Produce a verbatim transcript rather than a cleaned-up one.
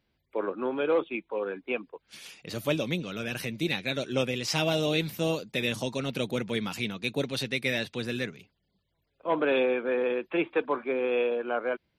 por los números y por el tiempo. Eso fue el domingo, lo de Argentina. Claro, lo del sábado, Enzo, te dejó con otro cuerpo, imagino. ¿Qué cuerpo se te queda después del derbi? Hombre, eh, triste porque la realidad